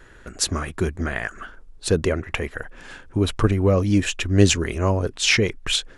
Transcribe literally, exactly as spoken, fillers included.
"My good man," said the undertaker, who was pretty well used to misery in all its shapes,